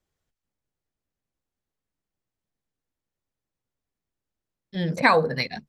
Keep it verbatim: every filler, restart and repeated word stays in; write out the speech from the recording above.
嗯，跳舞的那个。